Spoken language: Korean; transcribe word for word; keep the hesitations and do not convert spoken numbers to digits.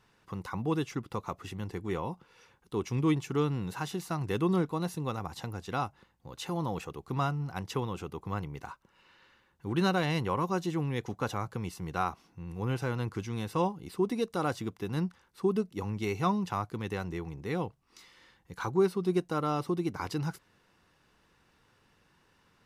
담보대출부터 갚으시면 되고요. 또 중도인출은 사실상 내 돈을 꺼내 쓴 거나 마찬가지라 뭐 채워넣으셔도 그만, 안 채워넣으셔도 그만입니다. 우리나라엔 여러 가지 종류의 국가장학금이 있습니다. 음, 오늘 사연은 그중에서 이 소득에 따라 지급되는 소득연계형 장학금에 대한 내용인데요. 가구의 소득에 따라 소득이 낮은 학